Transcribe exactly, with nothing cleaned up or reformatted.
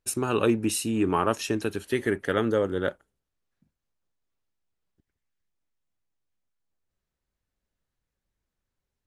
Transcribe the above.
اسمها الاي بي سي، معرفش انت تفتكر الكلام ده ولا لا.